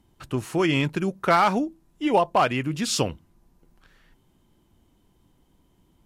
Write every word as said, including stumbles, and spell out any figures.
foi entre o carro e o aparelho de som.